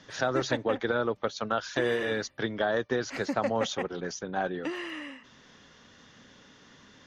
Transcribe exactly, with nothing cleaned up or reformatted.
fijados en cualquiera de los personajes pringaetes que estamos sobre el escenario.